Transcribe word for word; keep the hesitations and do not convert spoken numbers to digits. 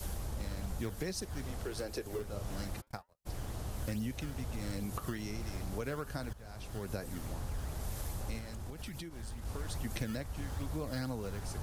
And you'll basically be presented with a blank palette. And you can begin creating whatever kind of dashboard that you want. And what you do is you first, you connect your Google Analytics